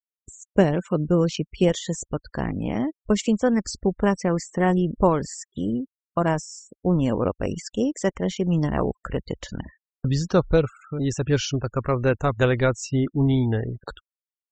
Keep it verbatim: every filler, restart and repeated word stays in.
W Perth odbyło się pierwsze spotkanie poświęcone współpracy Australii, Polski oraz Unii Europejskiej w zakresie minerałów krytycznych. Wizyta w Perth jest pierwszym tak naprawdę etap delegacji unijnej,